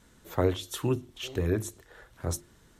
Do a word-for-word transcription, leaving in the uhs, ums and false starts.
falsch zustellst, hast